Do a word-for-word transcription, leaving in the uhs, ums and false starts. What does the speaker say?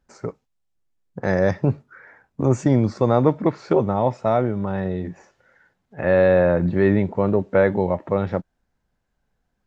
É, assim, não sou nada profissional, sabe? Mas é, de vez em quando eu pego a prancha